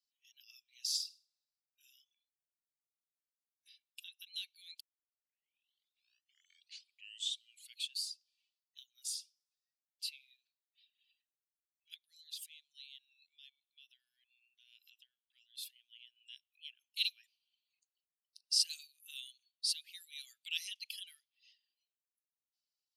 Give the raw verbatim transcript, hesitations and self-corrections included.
and obvious. Um, I'm not going to introduce infectious illness to my brother's family and my mother and uh, other brother's family and that, you know, anyway. So, um, so here we are, but I had to kind of